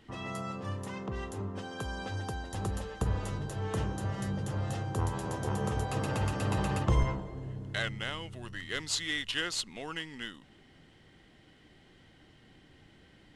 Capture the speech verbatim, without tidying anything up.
And now for the M C H S Morning News.